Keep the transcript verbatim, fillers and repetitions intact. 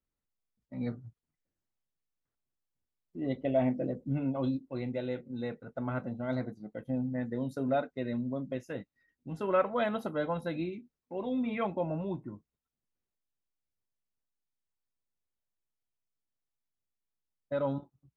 En el- sí, es que la gente le- hoy, hoy en día le, le presta más atención a las especificaciones de un celular que de un buen P C. Un celular bueno se puede conseguir por un millón como mucho. Pero